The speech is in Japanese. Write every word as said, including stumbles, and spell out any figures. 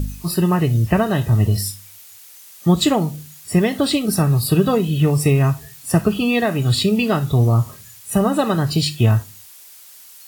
とするまでに至らないためです。もちろん、セメントシングさんの鋭い批評性や作品選びの審美眼等は様々な知識や